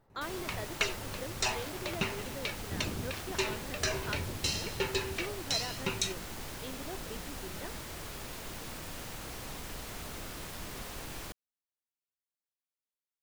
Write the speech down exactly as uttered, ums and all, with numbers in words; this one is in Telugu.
ఆయన తదుపరి చిత్రం రెండు వేల ఏడులో వచ్చిన నృత్య ఆధారిత హాస్య చిత్రం ఝూమ్ బరాబర్ ఝూమ్. ఇందులో ప్రీతి జింటా